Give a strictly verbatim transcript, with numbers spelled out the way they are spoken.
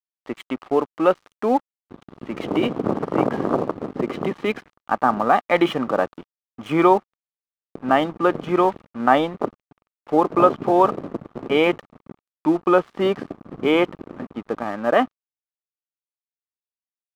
Sixty four plus two sixty six sixty six. आता आम्हाला addition करायची. Zero nine plus zero nine, four plus four eight, two plus six eight, तिथं काय येणार आहे